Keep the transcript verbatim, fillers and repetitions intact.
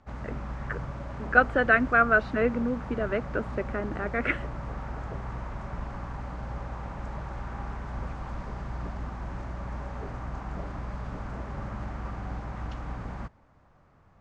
Gott sei Dank waren wir schnell genug wieder weg, dass wir keinen Ärger kriegen.